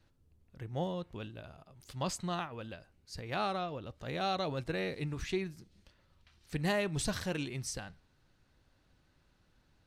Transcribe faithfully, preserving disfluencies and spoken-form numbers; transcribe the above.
ريموت ولا في مصنع ولا سيارة ولا طيارة ولا دري، إنه في شيء في النهاية مسخر للإنسان.